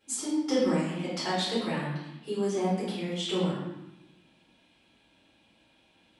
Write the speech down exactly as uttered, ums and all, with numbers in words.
The instant Debray had touched the ground, he was at the carriage door.